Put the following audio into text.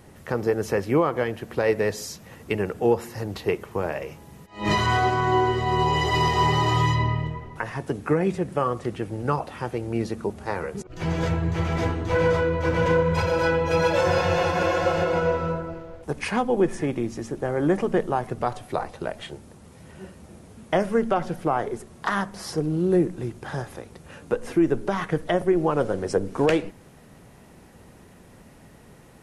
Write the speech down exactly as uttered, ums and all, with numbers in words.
comes in and says, you are going to play this in an authentic way. I had the great advantage of not having musical parents. The trouble with C Ds is that they're a little bit like a butterfly collection. Every butterfly is absolutely perfect, but through the back of every one of them is a great